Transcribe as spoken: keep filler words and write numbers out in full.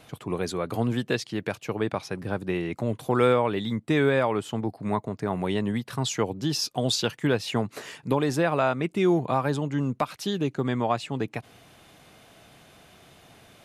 Surtout le réseau à grande vitesse qui est perturbé par cette grève des contrôleurs. Les lignes T E R le sont beaucoup moins comptées, en moyenne huit trains sur dix en circulation. Dans les airs, la météo, à raison d'une partie des commémorations des quatre